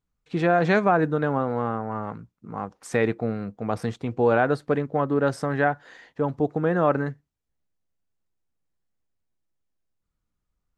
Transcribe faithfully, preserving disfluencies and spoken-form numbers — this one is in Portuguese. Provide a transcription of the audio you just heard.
que já, já é válido, né? Uma, uma, uma, uma série com, com bastante temporadas, porém com a duração já, já um pouco menor, né?